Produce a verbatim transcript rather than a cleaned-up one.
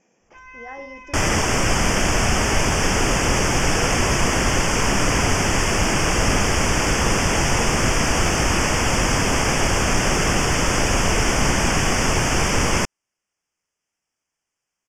Yeah, you too.